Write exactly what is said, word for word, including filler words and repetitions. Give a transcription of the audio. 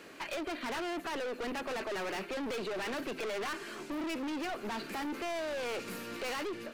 Es de Jarabe de Palo y cuenta con la colaboración de Giovanotti, que le da un ritmillo bastante pegadizo.